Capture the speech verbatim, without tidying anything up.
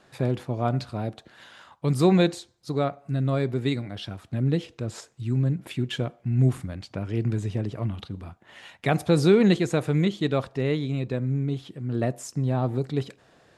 Feld vorantreibt und somit sogar eine neue Bewegung erschafft, nämlich das Human Future Movement. Da reden wir sicherlich auch noch drüber. Ganz persönlich ist er für mich jedoch derjenige, der mich im letzten Jahr wirklich